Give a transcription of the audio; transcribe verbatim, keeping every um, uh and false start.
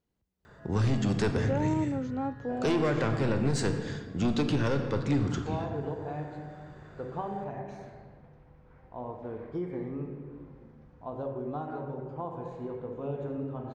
वही जूते पहन रही है। कई बार टाँके लगने से जूते की हालत पतली हो चुकी है।